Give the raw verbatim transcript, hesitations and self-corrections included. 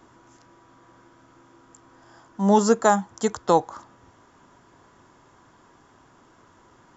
музыка тик ток